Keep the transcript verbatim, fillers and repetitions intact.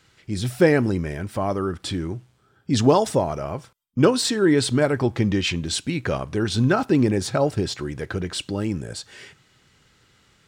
He's a family man, father of two. He's well thought of. No serious medical condition to speak of. There's nothing in his health history that could explain this.